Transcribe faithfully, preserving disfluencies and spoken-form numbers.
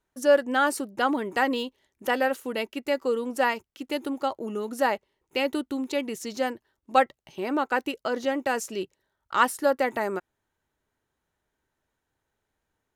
जर ना सुद्दां म्हणटा न्ही जाल्यार फुडें कितें करूंक जाय कितें तुमकां उलोवंक जाय तें तूं तुमचें डिसिजन बट हें म्हाका ती अर्जंट आसली, आसलो त्या टायमार